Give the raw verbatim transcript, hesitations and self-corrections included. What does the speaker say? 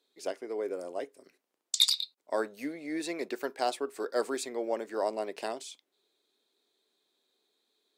exactly the way that I like them. Are you using a different password for every single one of your online accounts?